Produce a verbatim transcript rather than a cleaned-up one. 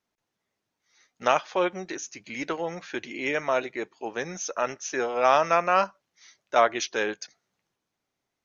Nachfolgend ist die Gliederung für die ehemalige Provinz Antsiranana dargestellt.